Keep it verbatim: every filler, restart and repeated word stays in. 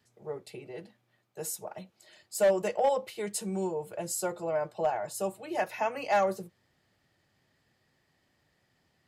rotated this way. So they all appear to move and circle around Polaris. So if we have how many hours of